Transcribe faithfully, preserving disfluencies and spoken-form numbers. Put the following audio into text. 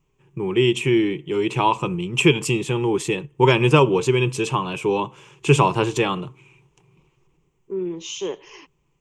努力去有一条很明确的晋升路线。我感觉在我这边的职场来说，至少它是这样的。嗯，是。